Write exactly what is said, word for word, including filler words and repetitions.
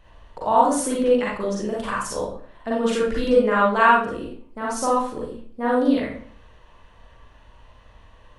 all the sleeping echoes in the castle, and was repeated now loudly, now softly, now near.